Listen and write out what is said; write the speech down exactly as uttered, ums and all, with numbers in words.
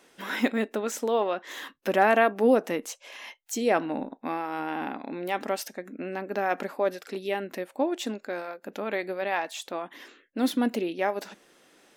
этого слова, проработать тему. У меня просто иногда приходят клиенты в коучинг, которые говорят, что, ну смотри, я вот